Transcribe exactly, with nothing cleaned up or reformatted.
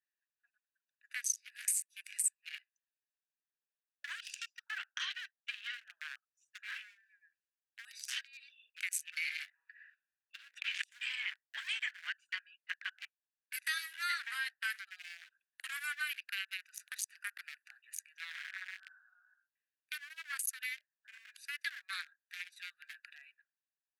私は好きですね。美味しいところあるっていうのがすごい美味しいですね。いいですね。お値段はちなみに高め？値段は、まあ、あの、コロナ前に比べると少し高くなったんですけど、でも、まあ、それ、それでもまあ、大丈夫なぐらいの